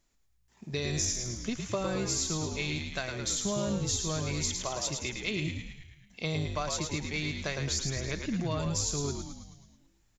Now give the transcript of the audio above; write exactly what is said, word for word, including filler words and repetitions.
Then simplify, so eight times one, this one is positive eight. And positive eight times negative one, so